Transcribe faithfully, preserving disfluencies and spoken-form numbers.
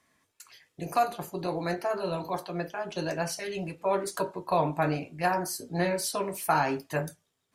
L'incontro fu documentato da un cortometraggio della Sailing Polyscope Company, Guns Nelson Fight!